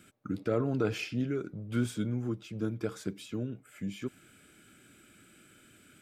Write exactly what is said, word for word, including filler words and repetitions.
Le talon d'Achille de ce nouveau type d'interception fut surtout